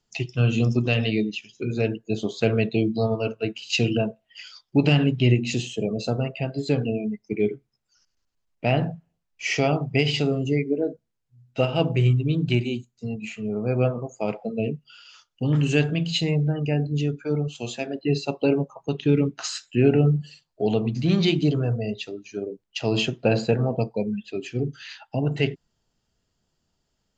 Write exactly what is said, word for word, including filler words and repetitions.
Teknolojinin bu denli gelişmesi, özellikle sosyal medya uygulamalarında geçirilen bu denli gereksiz süre. Mesela ben kendi üzerimden örnek veriyorum. Ben şu an beş yıl önceye göre daha beynimin geriye gittiğini düşünüyorum ve ben bunun farkındayım. Bunu düzeltmek için elimden geldiğince yapıyorum. Sosyal medya hesaplarımı kapatıyorum, kısıtlıyorum. Olabildiğince girmemeye çalışıyorum. Çalışıp derslerime odaklanmaya çalışıyorum. Ama tek